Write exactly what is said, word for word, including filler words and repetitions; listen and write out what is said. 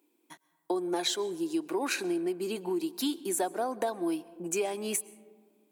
Он нашел ее брошенной на берегу реки и забрал домой, где они